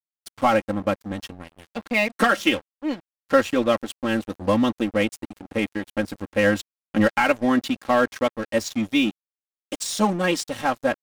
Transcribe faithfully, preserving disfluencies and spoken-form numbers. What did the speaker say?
product I'm about to mention right now. Okay. CarShield. Mm. CarShield offers plans with low monthly rates that you can pay for your expensive repairs on your out-of-warranty car, truck, or S U V. It's so nice to have that